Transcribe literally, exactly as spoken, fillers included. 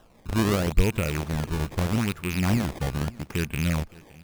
The year I built that was in a little plugin, which was ninety plugins compared to now.